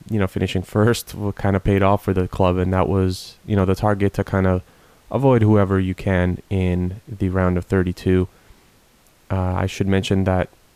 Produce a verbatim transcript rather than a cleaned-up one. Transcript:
you know, finishing first kind of paid off for the club. And that was, you know, the target to kind of avoid whoever you can in the round of thirty-two. Uh, I should mention that